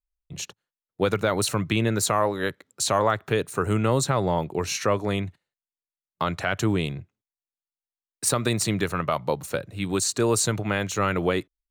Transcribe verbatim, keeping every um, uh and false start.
changed. Whether that was from being in the Sarlacc, Sarlacc pit for who knows how long or struggling on Tatooine, something seemed different about Boba Fett. He was still a simple man trying to wait,